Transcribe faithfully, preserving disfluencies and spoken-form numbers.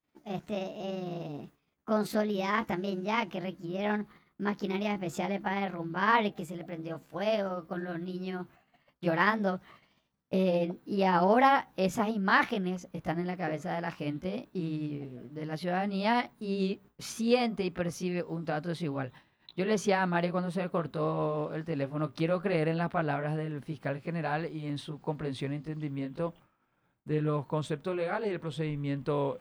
este, eh, consolidadas también ya, que requirieron maquinarias especiales para derrumbar, y que se le prendió fuego con los niños llorando. Eh, y ahora esas imágenes están en la cabeza de la gente y de la ciudadanía, y siente y percibe un trato desigual. Yo le decía a Mari cuando se le cortó el teléfono, quiero creer en las palabras del fiscal general y en su comprensión y entendimiento de los conceptos legales y el procedimiento